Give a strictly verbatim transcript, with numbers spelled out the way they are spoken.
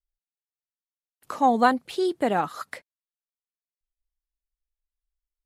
Cólan píperach.